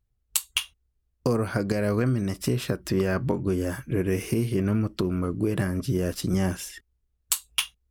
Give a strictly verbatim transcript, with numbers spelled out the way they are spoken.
Oruhagara rw'eminekye eshatu ya bogoya ruri haihi n'omutumba gw'erangi ya kinyaatsi.